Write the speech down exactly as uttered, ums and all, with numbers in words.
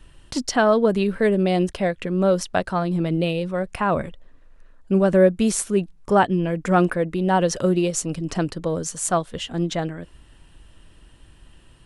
To tell whether you hurt a man's character most by calling him a knave or a coward, and whether a beastly glutton or drunkard be not as odious and contemptible as a selfish, ungenerous.